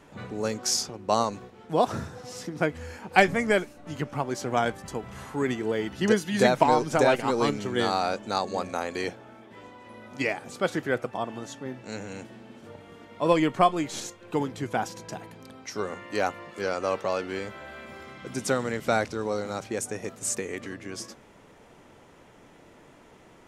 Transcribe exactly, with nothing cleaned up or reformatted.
Link's bomb. Well, seems like I think that you could probably survive until pretty late. He was De using bombs at like one hundred. Not, not one ninety. Yeah, especially if you're at the bottom of the screen. Mm-hmm. Although you're probably going too fast to attack. True. Yeah. Yeah, that'll probably be a determining factor whether or not he has to hit the stage or just